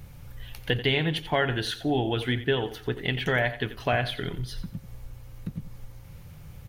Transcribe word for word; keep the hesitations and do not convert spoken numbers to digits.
The damaged part of the school was rebuilt with interactive classrooms.